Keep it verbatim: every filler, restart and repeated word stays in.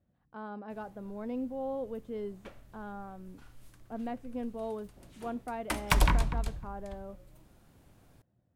Um, I got the morning bowl, which is um, a Mexican bowl with one fried egg, fresh avocado,